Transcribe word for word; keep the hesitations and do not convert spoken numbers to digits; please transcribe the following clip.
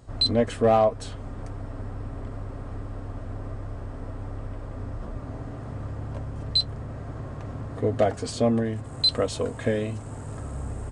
Next route. Go back to summary, press OK.